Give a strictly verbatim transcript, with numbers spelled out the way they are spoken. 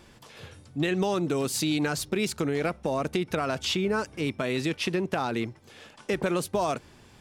Nel mondo si inaspriscono i rapporti tra la Cina e i paesi occidentali. E per lo sport